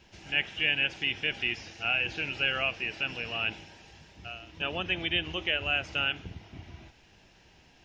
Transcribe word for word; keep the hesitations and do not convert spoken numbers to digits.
next gen S P fifties uh, as soon as they were off the assembly line. Uh, now, one thing we didn't look at last time